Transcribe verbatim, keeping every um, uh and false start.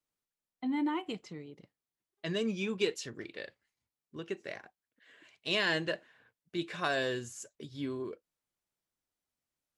And then I get to read it. And then you get to read it. Look at that. And because you